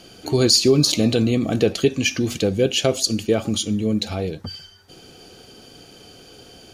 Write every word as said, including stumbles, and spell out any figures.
Kohäsionsländer nehmen an der dritten Stufe der Wirtschafts- und Währungsunion teil.